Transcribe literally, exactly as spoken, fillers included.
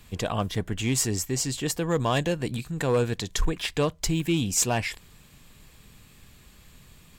To Armchair Producers, this is just a reminder that you can go over to twitch dot t v slash